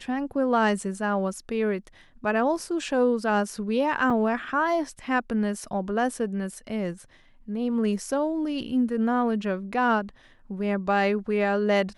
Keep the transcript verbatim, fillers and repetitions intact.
tranquilizes our spirit, but also shows us where our highest happiness or blessedness is, namely solely in the knowledge of God, whereby we are led